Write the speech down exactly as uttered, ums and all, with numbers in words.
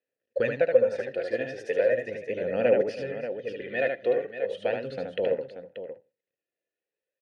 Cuenta con las actuaciones estelares de Eleonora Wexler y el primer actor Osvaldo Santoro.